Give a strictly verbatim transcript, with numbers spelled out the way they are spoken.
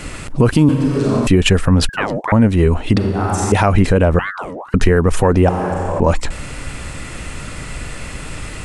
Looking into the future from his point of view, he did not see how he could ever appear before the public.